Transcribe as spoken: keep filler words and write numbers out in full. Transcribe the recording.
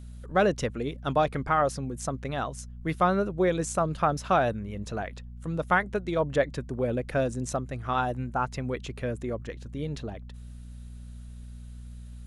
Relatively, and by comparison with something else, we find that the will is sometimes higher than the intellect, from the fact that the object of the will occurs in something higher than that in which occurs the object of the intellect.